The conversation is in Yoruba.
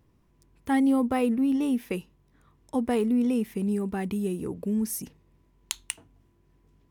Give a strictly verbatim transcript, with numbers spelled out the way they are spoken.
Ta ni ọba ìlú Ilé-Ifẹ̀? Ọba ìlú Ilé-Ifẹ̀ ni Ọba Adéyẹyè Ògúnwùsì.